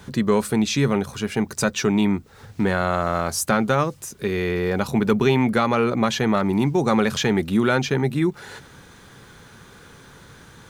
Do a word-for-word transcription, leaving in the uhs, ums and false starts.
אותי באופן אישי, אבל אני חושב שהם קצת שונים מהסטנדרט. אנחנו מדברים גם על מה שהם מאמינים בו, גם על איך שהם הגיעו לאן שהם הגיעו.